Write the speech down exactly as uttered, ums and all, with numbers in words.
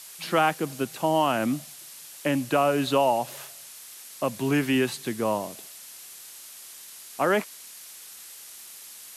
track of the time and doze off, oblivious to God. I reckon